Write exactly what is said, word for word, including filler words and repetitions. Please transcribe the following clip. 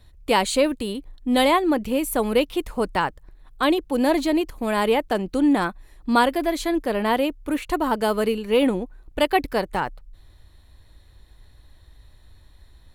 त्या शेवटी नळ्यांमध्ये संरेखित होतात आणि पुनर्जनित होणाऱ्या तंतूंना मार्गदर्शन करणारे पृष्ठभागावरील रेणू प्रकट करतात.